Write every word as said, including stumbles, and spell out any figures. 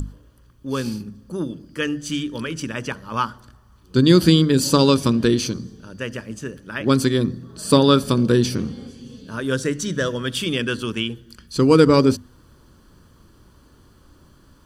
稳固根基。我们一起来讲好不好？ The new theme is solid foundation. 啊，再讲一次，来。Once again, solid foundation. 啊，有谁记得我们去年的主题？ So what about this?